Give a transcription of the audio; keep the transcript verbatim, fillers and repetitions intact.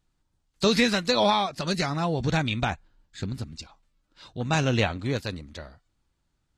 周先生，这个话怎么讲呢？我不太明白。什么怎么讲？我卖了两个月在你们这儿，